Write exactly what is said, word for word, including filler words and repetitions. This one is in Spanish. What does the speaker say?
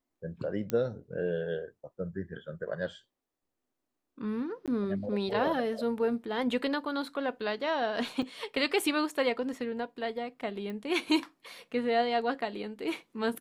templadita, eh, bastante interesante bañarse. Mm, Tenemos mira, es un buen plan. Yo que no conozco la playa, creo que sí me gustaría conocer una playa caliente, que sea de agua caliente, más